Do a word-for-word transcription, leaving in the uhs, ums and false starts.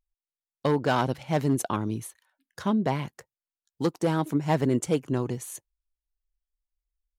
O God of heaven's armies, come back. Look down from heaven and take notice.